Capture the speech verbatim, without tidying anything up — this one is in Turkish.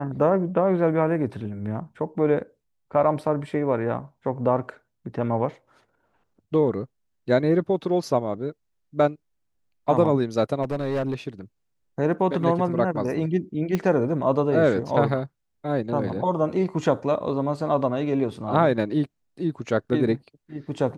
Yani daha daha güzel bir hale getirelim ya. Çok böyle karamsar bir şey var ya. Çok dark bir tema var. Doğru. Yani Harry Potter olsam abi ben Tamam. Adanalıyım zaten. Adana'ya yerleşirdim. Harry Potter Memleketi normalde nerede? bırakmazdım. İngil İngiltere'de değil mi? Adada yaşıyor. Evet. Orada. haha, Aynen Tamam. öyle. Oradan ilk uçakla o zaman sen Adana'ya geliyorsun abi. Aynen ilk ilk uçakla İlk, direkt ilk uçakla